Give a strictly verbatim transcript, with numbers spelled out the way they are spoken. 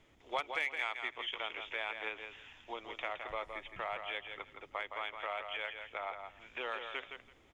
One thing uh, people should understand is when we talk about these projects, the, the pipeline projects, uh, there are certain